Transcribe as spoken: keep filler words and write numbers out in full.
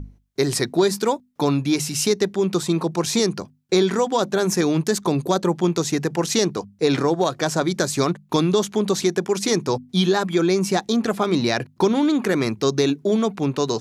el secuestro con diecisiete punto cinco por ciento, el robo a transeúntes con cuatro punto siete por ciento, el robo a casa-habitación con dos punto siete por ciento y la violencia intrafamiliar con un incremento del uno punto dos